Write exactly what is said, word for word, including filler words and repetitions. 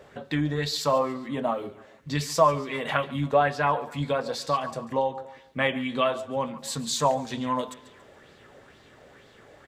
do this so, you know, just so it help you guys out. If you guys are starting to vlog, maybe you guys want some songs and you're not